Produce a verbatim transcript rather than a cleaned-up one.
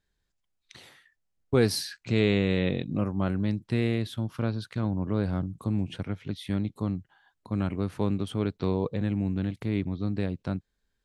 Pues que normalmente son frases que a uno lo dejan con mucha reflexión y con, con algo de fondo, sobre todo en el mundo en el que vivimos, donde hay tanto